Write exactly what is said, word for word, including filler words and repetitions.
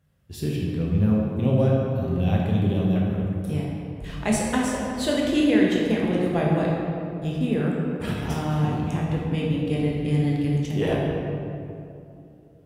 decision to go, you know, you know what? I'm not going to go down that road. Yeah. I, I, so the key here is you can't really go by what you hear. Uh, you have to maybe get it in and get it checked yeah. out.